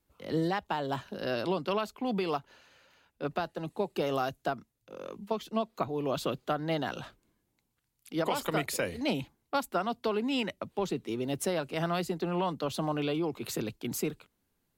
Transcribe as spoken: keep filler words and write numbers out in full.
läpällä, lontoolaisklubilla päättänyt kokeilla, että voiko nokkahuilua soittaa nenällä. Ja Koska vasta- miksei? Niin. Vastaanotto oli niin positiivinen, että sen jälkeen hän on esiintynyt Lontoossa monille julkiksellekin Cirque